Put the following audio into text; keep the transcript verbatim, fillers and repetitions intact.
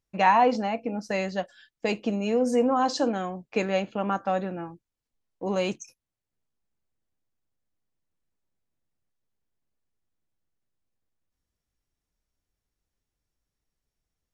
legais, né? Que não seja fake news e não acha não que ele é inflamatório não, o leite.